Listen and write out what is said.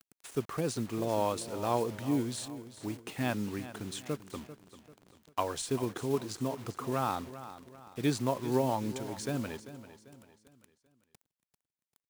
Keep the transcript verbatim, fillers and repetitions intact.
If the present laws allow abuse, we can reconstruct them. Our civil code is not the Quran. It is not wrong to examine it.